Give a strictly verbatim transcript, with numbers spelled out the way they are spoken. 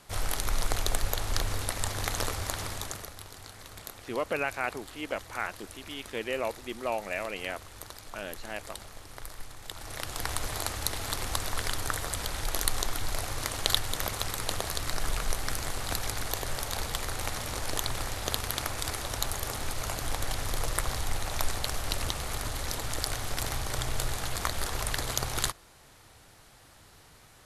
ถือว่าเป็นราคาถูกที่แบบผ่านสุดที่พี่เคยได้ลองลิ้มลองแล้วอะไรเงี้ยครับเออใช่ครับ